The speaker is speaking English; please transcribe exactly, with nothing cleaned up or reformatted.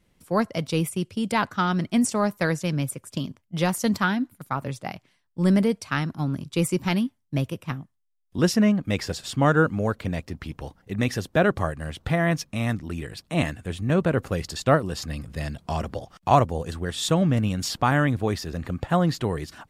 fourth at j c p dot com and in-store Thursday, May sixteenth. Just in time for Father's Day. Limited time only. JCPenney, make it count. Listening makes us smarter, more connected people. It makes us better partners, parents, and leaders. And there's no better place to start listening than Audible. Audible is where so many inspiring voices and compelling stories